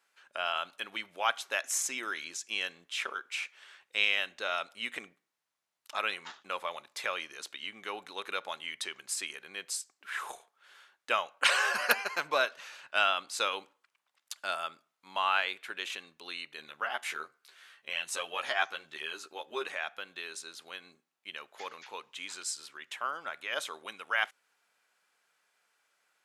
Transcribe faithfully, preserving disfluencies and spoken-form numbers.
Um, and we watched that series in church. And uh, you can, I don't even know if I want to tell you this, but you can go look it up on YouTube and see it. And it's, whew, don't. but, um, so, um, my tradition believed in the rapture. And so what happened is, what would happen is, is when, you know, quote unquote, Jesus' return, I guess, or when the rapture